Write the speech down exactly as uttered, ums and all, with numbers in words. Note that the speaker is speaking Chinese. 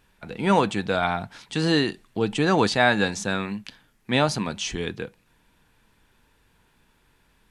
的，因为我觉得啊，就是我觉得我现在人生没有什么缺的。